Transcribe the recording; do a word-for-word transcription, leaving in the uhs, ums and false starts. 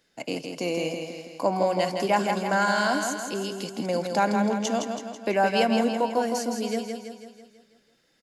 este, como unas tiras animadas y que me gustaban mucho, pero había muy poco de esos videos